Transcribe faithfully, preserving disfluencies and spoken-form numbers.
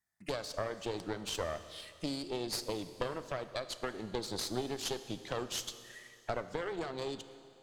Guest R J Grimshaw. He is a bona fide expert in business leadership. He coached at a very young age